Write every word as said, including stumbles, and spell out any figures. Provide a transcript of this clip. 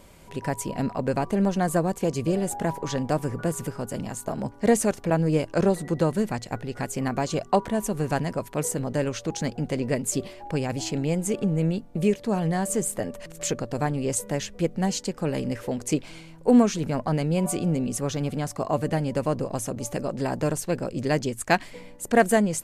W aplikacji M-Obywatel można załatwiać wiele spraw urzędowych bez wychodzenia z domu. Resort planuje rozbudowywać aplikację na bazie opracowywanego w Polsce modelu sztucznej inteligencji. Pojawi się między innymi wirtualny asystent. W przygotowaniu jest też piętnaście kolejnych funkcji. Umożliwią one między innymi złożenie wniosku o wydanie dowodu osobistego dla dorosłego i dla dziecka, sprawdzanie